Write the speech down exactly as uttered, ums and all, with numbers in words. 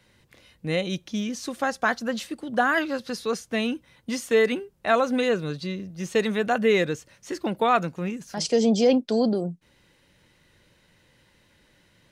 Né? E que isso faz parte da dificuldade que as pessoas têm de serem elas mesmas, de, de serem verdadeiras. Vocês concordam com isso? Acho que hoje em dia em tudo.